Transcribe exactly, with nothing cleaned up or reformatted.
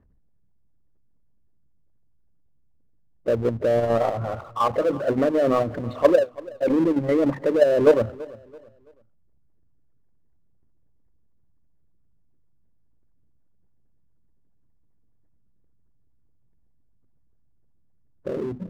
طب انت، اعتقد المانيا، انا كان اصحابي قالوا لي ان هي محتاجه لغه. طيب